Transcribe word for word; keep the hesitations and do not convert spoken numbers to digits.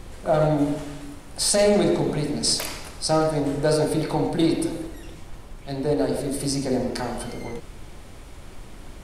Um, same with completeness. Something doesn't feel complete, and then I feel physically uncomfortable.